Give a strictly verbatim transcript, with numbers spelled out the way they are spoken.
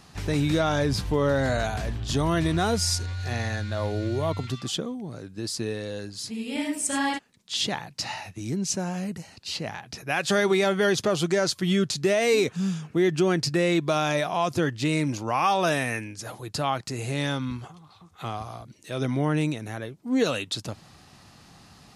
Thank you guys for uh, joining us, and uh, welcome to the show. Uh, this is The Inside Chat. The Inside Chat. That's right. We have a very special guest for you today. We are joined today by author James Rollins. We talked to him uh, the other morning and had a really just a